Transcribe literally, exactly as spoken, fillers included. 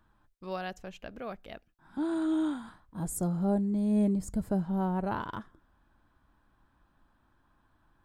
Vårat första bråk. Alltså hörni, ni ska få höra.